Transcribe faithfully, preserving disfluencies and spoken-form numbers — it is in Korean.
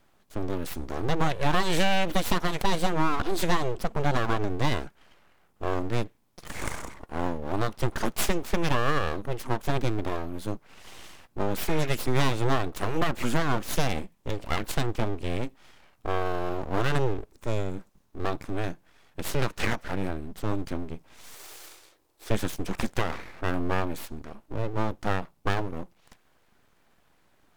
정도였습니다. 근데 뭐 열한 시부터 시작하니까 이제 뭐 한 시간 조금 더 남았는데 어 근데 어 워낙 좀 거친 틈이라 좀 걱정이 됩니다. 그래서 뭐 승리도 중요하지만 정말 부상 없이 알찬 경기 어 원하는 그만큼의 실력 다 발휘하는 좋은 경기 되셨으면 좋겠다라는 마음이 있습니다. 뭐 다 마음으로